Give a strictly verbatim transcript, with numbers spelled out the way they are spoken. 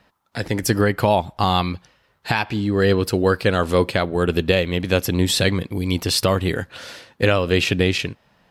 I think it's a great call. Um, happy you were able to work in our vocab word of the day. Maybe that's a new segment we need to start here at Elevation Nation.